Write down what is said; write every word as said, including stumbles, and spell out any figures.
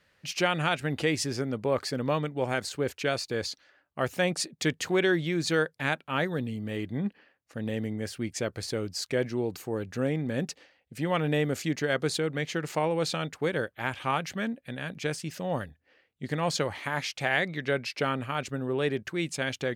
John Hodgman cases in the books. In a moment, we'll have swift justice. Our thanks to Twitter user at Irony Maiden for naming this week's episode Scheduled for Addrainment. If you want to name a future episode, make sure to follow us on Twitter at Hodgman and at Jesse Thorne. You can also hashtag your Judge John Hodgman-related tweets, hashtag